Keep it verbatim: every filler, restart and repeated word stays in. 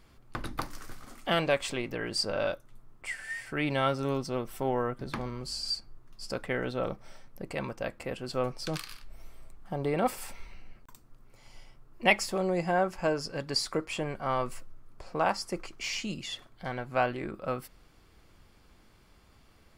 And actually there's uh, three nozzles, well four, because one's stuck here as well. They came with that kit as well, so handy enough. Next one we have has a description of plastic sheet and a value of